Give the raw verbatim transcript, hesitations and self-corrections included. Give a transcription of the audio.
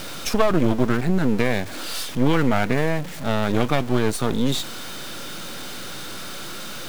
추가로 요구를 했는데 유월 말에 어, 여가부에서 이